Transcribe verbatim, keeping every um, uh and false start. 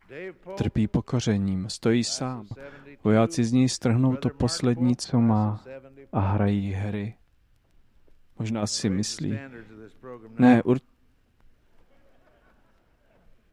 Trpí pokořením, stojí sám. Vojáci z něj strhnou to poslední, co má, a hrají hry. Možná si myslí, ne, ur...